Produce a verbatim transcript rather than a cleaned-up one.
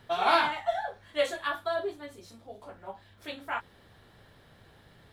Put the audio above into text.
เดี๋ยวชุด after พี่จะเป็นสีชมพูขนนกฟริ้งฟรัง